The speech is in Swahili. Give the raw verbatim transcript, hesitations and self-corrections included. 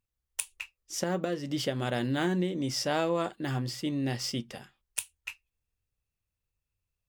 Saba zidisha mara nane ni sawa na hamsini na sita.